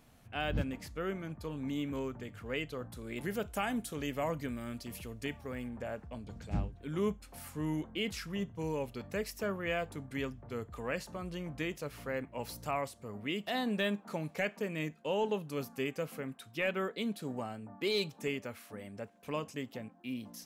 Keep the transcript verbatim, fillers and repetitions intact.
Add an experimental Mimo decorator to it with a time to live argument if you're deploying that on the cloud. Loop through each repo of the text area to build the corresponding data frame of stars per week, and then concatenate all of those data frames together into one big data frame that Plotly can eat.